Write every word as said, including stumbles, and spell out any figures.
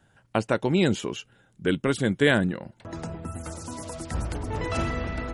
hasta comienzos del presente año.